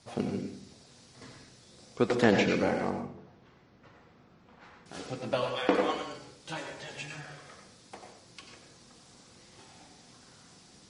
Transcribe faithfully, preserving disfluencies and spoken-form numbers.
And put the tensioner back on. Put the belt back on and tighten the tensioner.